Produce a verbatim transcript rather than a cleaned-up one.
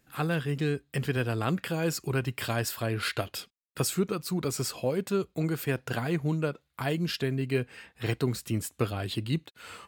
aller Regel entweder der Landkreis oder die kreisfreie Stadt. Das führt dazu, dass es heute ungefähr dreihundert eigenständige Rettungsdienstbereiche gibt